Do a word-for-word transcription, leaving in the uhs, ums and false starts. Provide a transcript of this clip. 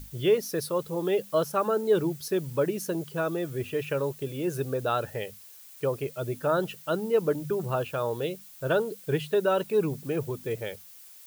ये सेसोथो में असामान्य रूप से बड़ी संख्या में विशेषणों के लिए जिम्मेदार हैं, क्योंकि अधिकांश अन्य बँटू भाषाओं में रंग रिश्तेदार के रूप में होते हैं।